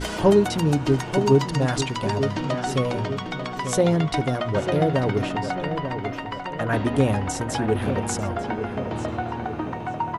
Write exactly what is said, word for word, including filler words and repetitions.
Holy to me did the good master gather, saying, Say unto them whate'er thou wishest. And I began, since he would have it so.